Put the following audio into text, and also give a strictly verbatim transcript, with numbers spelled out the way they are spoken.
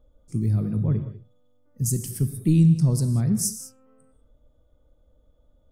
do we have in a body? Is it fifteen thousand miles?